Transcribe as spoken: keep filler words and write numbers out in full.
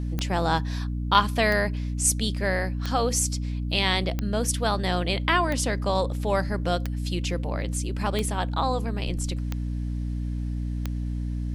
Trella, author, speaker, host, and most well known in our circle for her book, Future Boards. You probably saw it all over my Instagram.